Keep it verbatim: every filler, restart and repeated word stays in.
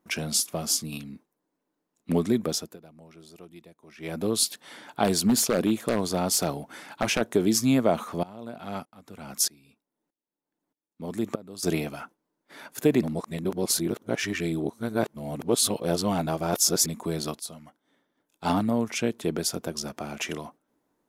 spoločenstva s ním. Modlitba sa teda môže zrodiť ako žiadosť aj v zmysle rýchleho zásahu, avšak vyznieva chvále a adorácii. Modlitba dozrieva. Vtedy mohne dobol si rozkaži, že ju uchagatnú odbo so jazová na vás sesnikuje s otcom. Áno, oče, tebe sa tak zapáčilo.